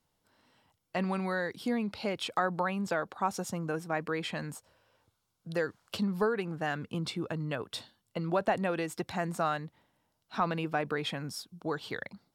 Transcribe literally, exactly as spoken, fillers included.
And when we're hearing pitch, our brains are processing those vibrations. They're converting them into a note. And what that note is depends on how many vibrations we're hearing.